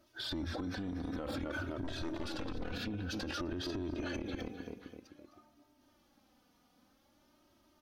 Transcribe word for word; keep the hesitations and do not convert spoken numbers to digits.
Se encuentra en África, desde Costa de Marfil hasta el sureste de Nigeria.